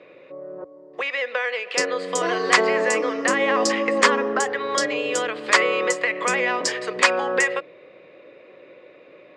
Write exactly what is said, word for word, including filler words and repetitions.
We've been burning candles for the legends, ain't gon' die out. It's not about the money or the fame, it's that cry out. Some people been for